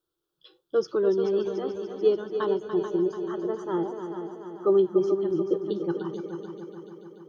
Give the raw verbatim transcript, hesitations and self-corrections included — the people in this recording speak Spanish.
Los colonialistas vieron a las naciones atrasadas como implícitamente incapaces.